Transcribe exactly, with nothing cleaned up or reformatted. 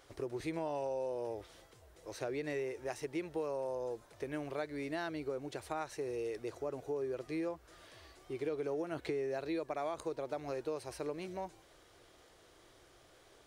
Propusimos, o sea, viene de, de hace tiempo tener un rugby dinámico, de muchas fases, de, de jugar un juego divertido. Y creo que lo bueno es que de arriba para abajo tratamos de todos hacer lo mismo.